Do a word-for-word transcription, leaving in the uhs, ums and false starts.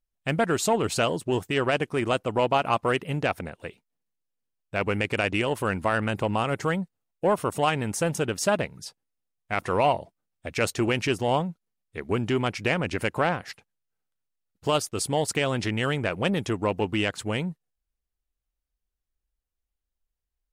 and better solar cells will theoretically let the robot operate indefinitely. That would make it ideal for environmental monitoring or for flying in sensitive settings. After all, at just two inches long, it wouldn't do much damage if it crashed. Plus, the small-scale engineering that went into RoboBX Wing